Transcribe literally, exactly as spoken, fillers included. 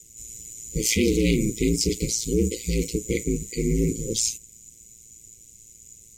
Bei viel Regen dehnt sich das Rückhaltebecken enorm aus.